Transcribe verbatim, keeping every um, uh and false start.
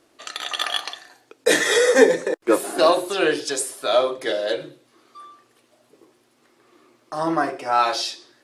Seltzer is just so good. Oh my gosh.